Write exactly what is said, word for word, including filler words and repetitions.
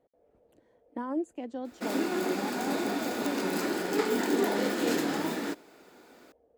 Non-scheduled trains